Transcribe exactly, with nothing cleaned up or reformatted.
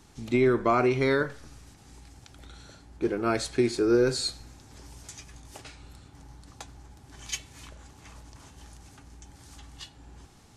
deer body hair. Get a nice piece of this.